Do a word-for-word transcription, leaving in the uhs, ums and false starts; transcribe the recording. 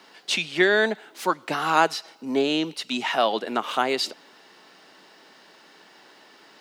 to yearn for God's name to be held in the highest